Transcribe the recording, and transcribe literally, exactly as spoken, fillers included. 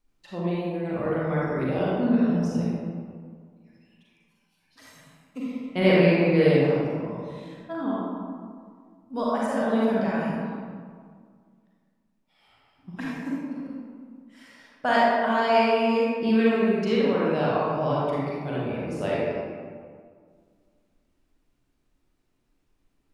told me you were gonna order a margarita, and I was like, and it made me really uncomfortable. Oh. Well, I said only if I'm dying. But I even when you did order the alcoholic drink in front of me, it was like